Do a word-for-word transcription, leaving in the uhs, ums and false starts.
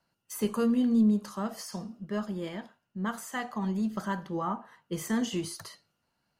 Ses communes limitrophes sont Beurières, Marsac-en-Livradois et Saint-Just.